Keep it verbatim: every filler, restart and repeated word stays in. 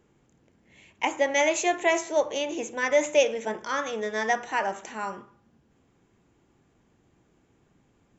As the Malaysia press swooped in, his mother stayed with an aunt in another part of town